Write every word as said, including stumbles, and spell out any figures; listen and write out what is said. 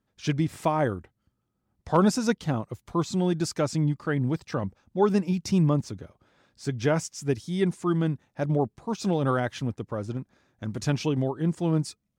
should be fired. Parnas' account of personally discussing Ukraine with Trump more than eighteen months ago suggests that he and Fruman had more personal interaction with the president and potentially more influence